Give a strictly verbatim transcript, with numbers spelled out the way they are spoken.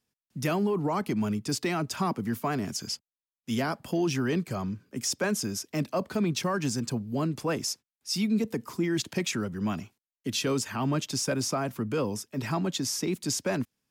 Download Rocket Money to stay on top of your finances. The app pulls your income, expenses, and upcoming charges into one place, so you can get the clearest picture of your money. It shows how much to set aside for bills and how much is safe to spend.